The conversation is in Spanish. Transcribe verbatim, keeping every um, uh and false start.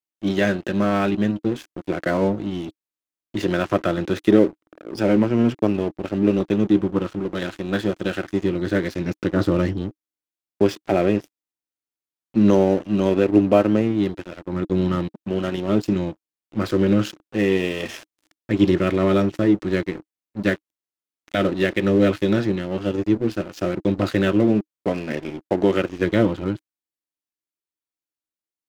Y ya en tema alimentos, pues la cago y, y se me da fatal. Entonces quiero saber más o menos cuando, por ejemplo, no tengo tiempo, por ejemplo, para ir al gimnasio, hacer ejercicio, lo que sea, que es en este caso ahora mismo, pues a la vez no, no derrumbarme y empezar a comer como, una, como un animal, sino más o menos eh, equilibrar la balanza y pues ya que, ya claro, ya que no voy al gimnasio ni hago ejercicio, pues a saber compaginarlo con, con el poco ejercicio que hago, ¿sabes?